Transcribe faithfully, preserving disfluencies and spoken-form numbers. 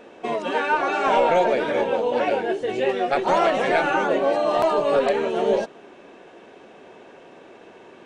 Пробуй, пробуй. Попробуй, попробуй.